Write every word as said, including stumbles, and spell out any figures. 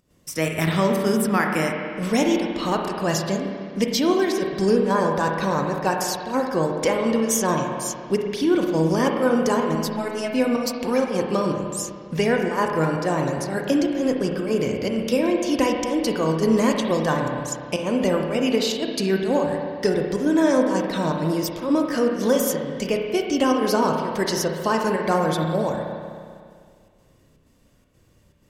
Stay at Whole Foods Market. Ready to pop the question? The jewelers at Blue Nile dot com have got sparkle down to a science with beautiful lab-grown diamonds worthy of your most brilliant moments. Their lab-grown diamonds are independently graded and guaranteed identical to natural diamonds, and they're ready to ship to your door. Go to Blue Nile dot com and use promo code LISTEN to get fifty dollars off your purchase of five hundred dollars or more.